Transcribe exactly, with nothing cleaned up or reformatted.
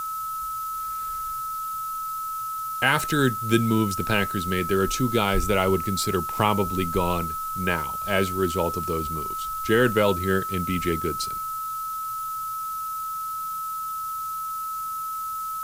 After the moves the Packers made, there are two guys that I would consider probably gone now as a result of those moves. Jared Veldheer and B J Goodson.